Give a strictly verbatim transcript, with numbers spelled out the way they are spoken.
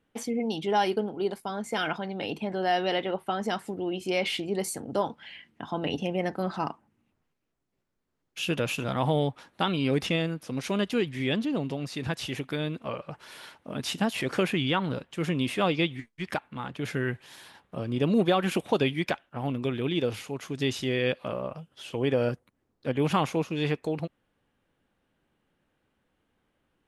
其实你知道一个努力的方向，然后你每一天都在为了这个方向付诸一些实际的行动，然后每一天变得更好。是的，是的。然后，当你有一天怎么说呢？就是语言这种东西，它其实跟呃呃其他学科是一样的，就是你需要一个语语感嘛，就是呃你的目标就是获得语感，然后能够流利的说出这些呃所谓的呃流畅说出这些沟通。